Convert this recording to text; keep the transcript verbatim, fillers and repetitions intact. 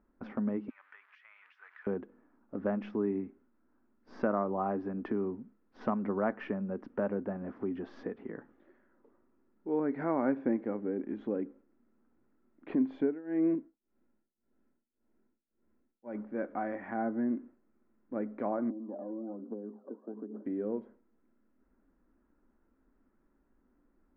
for making a big change that could eventually set our lives into some direction that's better than if we just sit here? Well, like how I think of it is like considering like that I haven't like gotten into any one very specific field.